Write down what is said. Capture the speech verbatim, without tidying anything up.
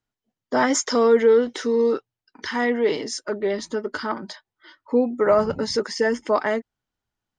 Dice told two tirades against the Count, who brought a successful exile.